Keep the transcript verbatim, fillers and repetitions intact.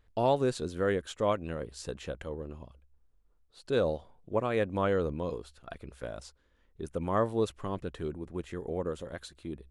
"All this is very extraordinary," said Chateau Renaud. "Still, what I admire the most, I confess, is the marvelous promptitude with which your orders are executed.